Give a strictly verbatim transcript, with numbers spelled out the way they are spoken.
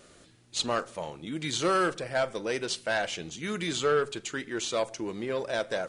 smartphone. You deserve to have the latest fashions. You deserve to treat yourself to a meal at that